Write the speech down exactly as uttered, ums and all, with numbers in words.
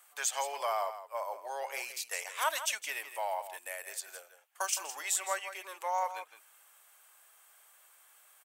this whole uh, uh, World AIDS Day. How did you get involved in that? Is it a personal reason why you get involved? And